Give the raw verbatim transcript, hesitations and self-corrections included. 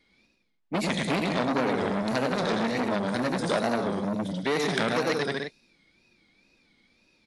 მისი დიდი ამგვარი თანადა მანქანების წარმომადგენლები გარდა და